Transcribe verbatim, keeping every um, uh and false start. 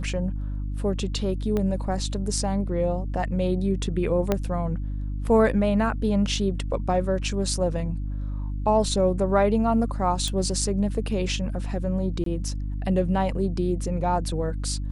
for to take you in the quest of the Sangreal that made you to be overthrown, for it may not be achieved but by virtuous living. Also, the writing on the cross was a signification of heavenly deeds, and of knightly deeds in God's works,